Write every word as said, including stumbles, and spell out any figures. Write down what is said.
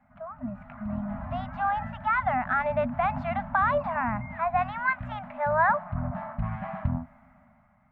Dawn is coming. They join together on an adventure to find her. Has anyone seen Pillow?